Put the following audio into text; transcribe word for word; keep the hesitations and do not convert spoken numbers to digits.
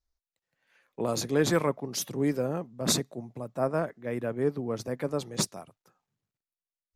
L'església reconstruïda va ser completada gairebé dues dècades més tard.